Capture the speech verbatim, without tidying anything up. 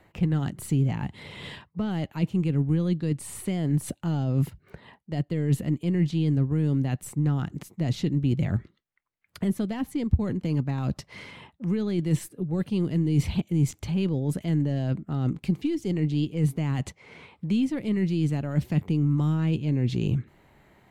cannot see that. But I can get a really good sense of that there's an energy in the room that's not, that shouldn't be there. And so that's the important thing about really this working in these these tables and the um, confused energy is that these are energies that are affecting my energy.